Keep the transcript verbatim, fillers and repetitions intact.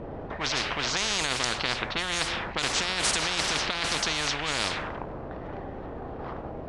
was the cuisine of our cafeteria, but a chance to meet the faculty as well.